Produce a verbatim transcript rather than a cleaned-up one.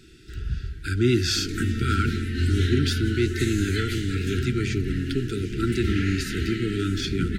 A més, en part, alguns també tenen a veure amb la relativa joventut de la planta administrativa valenciana.